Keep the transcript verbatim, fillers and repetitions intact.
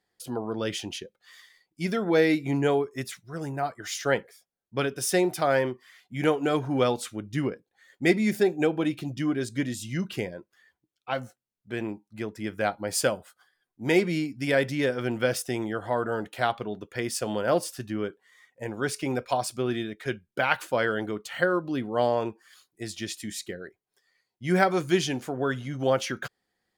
customer relationship. Either way, you know, it's really not your strength, but at the same time, you don't know who else would do it. Maybe you think nobody can do it as good as you can. I've been guilty of that myself. Maybe the idea of investing your hard-earned capital to pay someone else to do it and risking the possibility that it could backfire and go terribly wrong is just too scary. You have a vision for where you want your